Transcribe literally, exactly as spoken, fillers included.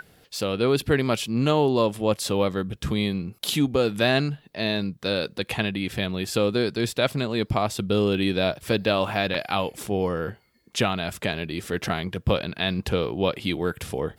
So there was pretty much no love whatsoever between Cuba then and the, the Kennedy family. So there, there's definitely a possibility that Fidel had it out for John F. Kennedy for trying to put an end to what he worked for.